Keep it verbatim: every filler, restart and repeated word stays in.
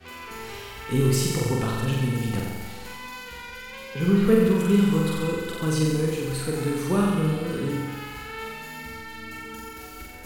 et aussi pour vos partages, bien évidemment. Je vous souhaite d'ouvrir votre troisième œil, je vous souhaite de voir le monde